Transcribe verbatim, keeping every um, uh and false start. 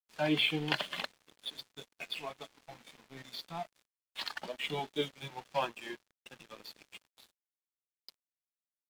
station. It's just that that's where I got the function really stuck. And I'm sure Googling will find you plenty of other solutions.